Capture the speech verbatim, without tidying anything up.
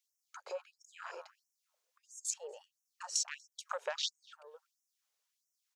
For Katie's side, Missus Heaney has staffed professionally.